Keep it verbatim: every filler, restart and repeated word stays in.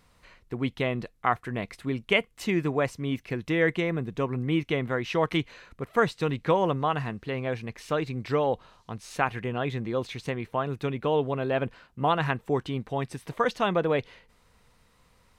the weekend after next. We'll get to the Westmeath-Kildare game and the Dublin-Meath game very shortly, but first Donegal and Monaghan playing out an exciting draw on Saturday night in the Ulster semi-final. Donegal won eleven, Monaghan fourteen points. It's the first time, by the way,